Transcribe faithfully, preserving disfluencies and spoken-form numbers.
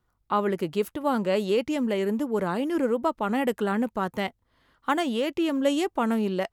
அவளுக்கு கிஃப்ட் வாங்க ஏடிஎம்ல இருந்து ஒரு ஐநூறு ரூபா பணம் எடுக்கலான்னு பாத்தேன், ஆனா ஏடிஎம்லயே பணம் இல்ல.